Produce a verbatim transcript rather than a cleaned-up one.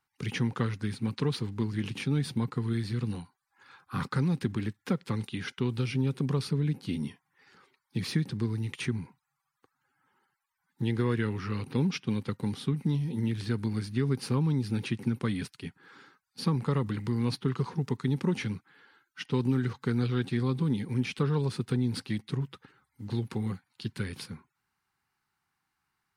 Причем каждый из матросов был величиной с маковое зерно. А канаты были так тонкие, что даже не отобрасывали тени. И все это было ни к чему. Не говоря уже о том, что на таком судне нельзя было сделать самой незначительной поездки. Сам корабль был настолько хрупок и непрочен, что одно легкое нажатие ладони уничтожало сатанинский труд глупого китайца.